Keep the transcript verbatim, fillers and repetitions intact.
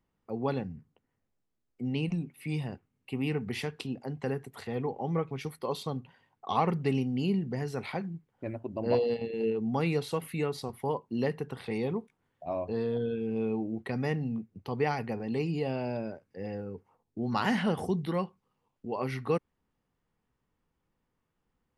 اولا، النيل فيها كبير بشكل انت لا تتخيله، عمرك ما شفت اصلا عرض للنيل بهذا الحجم. كأنك قدام بحر. آه، مية صافية صفاء لا تتخيله. اه. آه، وكمان طبيعة جبلية، آه، ومعاها خضرة وأشجار